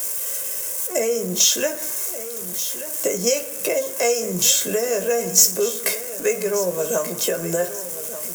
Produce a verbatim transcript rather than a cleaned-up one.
Ensle. Det gikk en enslig reinsbukk ved Gråvaramtjønnet.